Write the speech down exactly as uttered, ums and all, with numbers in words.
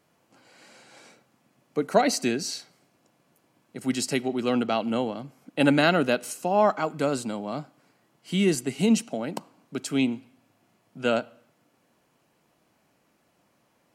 But Christ is, if we just take what we learned about Noah, in a manner that far outdoes Noah. He is the hinge point between the